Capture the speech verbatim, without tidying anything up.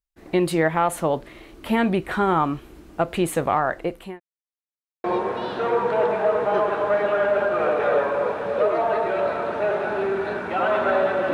into your household can become a piece of art. It can.